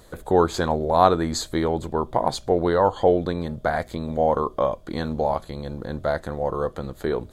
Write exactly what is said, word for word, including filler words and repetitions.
Of course, in a lot of these fields where possible, we are holding and backing water up, in blocking and, and backing water up in the field.